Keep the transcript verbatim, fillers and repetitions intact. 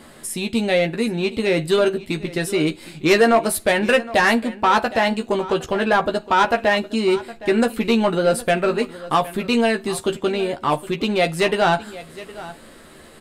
seating అయ్యేది నీట్గా edge వరకు తీపిచ్చేసి ఏదైనా ఒక స్పెండర్ ట్యాంక్ పాత ట్యాంక్ కొనుక్కొచ్చుకోండి, లేకపోతే పాత ట్యాంక్ కి కింద ఫిట్టింగ్ ఉంటుంది కదా స్పెండర్ది, ఆ ఫిట్టింగ్ అనేది తీసుకొచ్చుకొని ఆ ఫిట్టింగ్ ఎగ్జాక్ట్ గా